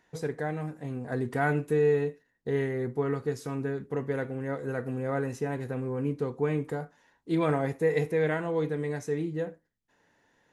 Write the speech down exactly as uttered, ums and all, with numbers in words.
cercanos en Alicante, eh, pueblos que son de, propia de la comunidad, de la comunidad valenciana, que está muy bonito, Cuenca. Y bueno, este, este verano voy también a Sevilla.